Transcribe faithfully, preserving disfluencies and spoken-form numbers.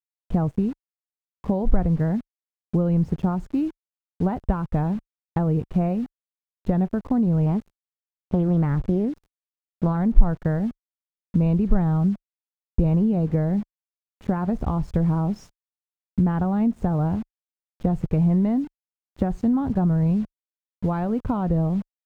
Kelsey, Cole Bredinger, William Sachowski, Let Daka, Elliot Kay, Jennifer Cornelius, Haley Matthews, Lauren Parker, Mandy Brown, Danny Yeager, Travis Osterhaus, Madeline Sella, Jessica Hinman, Justin Montgomery, Wiley Caudill,